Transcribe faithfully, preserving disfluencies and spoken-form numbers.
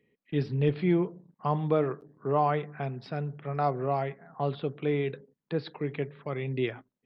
His nephew Amber Roy and son Pranav Roy also played Test cricket for India.